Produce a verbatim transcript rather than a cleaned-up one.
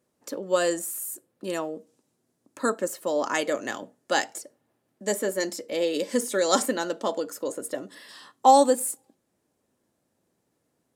was, you know, purposeful, I don't know. But this isn't a history lesson on the public school system. All this